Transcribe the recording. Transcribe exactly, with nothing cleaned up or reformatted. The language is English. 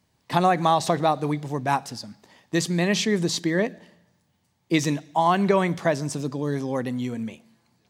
Kind of like Miles talked about the week before baptism. This ministry of the Spirit is an ongoing presence of the glory of the Lord in you and me.